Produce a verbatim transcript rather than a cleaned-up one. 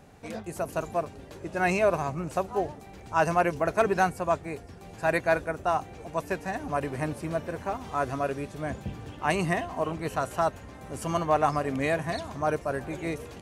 इस अवसर पर इतना ही, और हम सबको आज हमारे बड़खल विधानसभा के सारे कार्यकर्ता उपस्थित हैं। हमारी बहन सीमा त्रिखा आज हमारे बीच में आई हैं और उनके साथ साथ सुमन वाला हमारी मेयर हैं, हमारे पार्टी के